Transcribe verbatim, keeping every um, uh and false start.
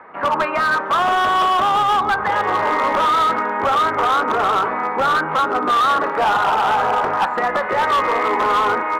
So we are all the devil run, run, run, run, run from the man of God. I said the devil gonna run.